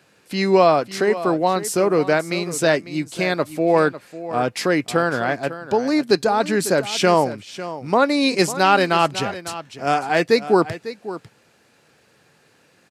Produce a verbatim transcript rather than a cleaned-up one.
If you, uh, if you trade for uh, Juan Soto, for Juan that means Soto, that, that means you can't that afford, can't afford uh, Trey Turner. Uh, Trey Turner. I, I believe the Dodgers, the Dodgers have, shown have shown money is money not an is object. Not an object. Uh, I think uh, we're. I think we're